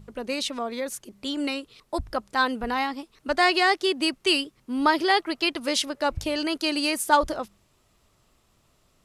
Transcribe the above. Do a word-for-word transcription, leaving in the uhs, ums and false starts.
प्रदेश warriors की team ने उप कप्तान बनाया है। बताया गया कि दीप्ति महिला क्रिकेट विश्व कप खेलने के लिए साउथ